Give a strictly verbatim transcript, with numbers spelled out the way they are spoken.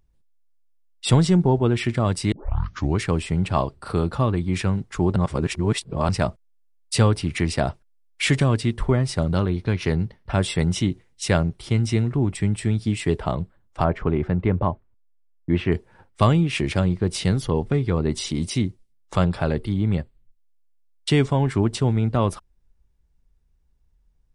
雄心勃勃的施肇基着手寻找可靠的医生，主导佛的有方向。交集之下，施肇基突然想到了一个人，他旋即向天津陆军军医学堂发出了一份电报。于是防疫史上一个前所未有的奇迹翻开了第一面。这封如救命稻草